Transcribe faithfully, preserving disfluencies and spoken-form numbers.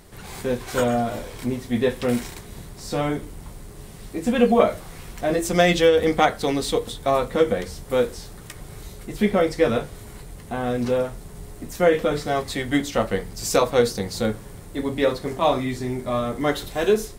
that uh, need to be different. So it's a bit of work, and it's a major impact on the so uh, code base, but it's been coming together, and uh, it's very close now to bootstrapping, to self-hosting. So it would be able to compile using uh, Microsoft headers,